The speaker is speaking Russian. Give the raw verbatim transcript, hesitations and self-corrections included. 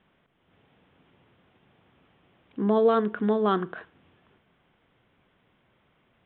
моланг моланг